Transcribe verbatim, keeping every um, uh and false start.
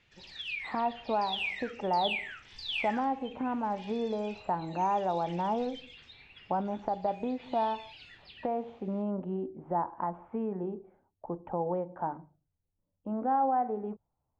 haswa Cyclades, samaki kama vile sangala wa Nile wamesababisha species nyingi za asili kutoweka. Ingawa lili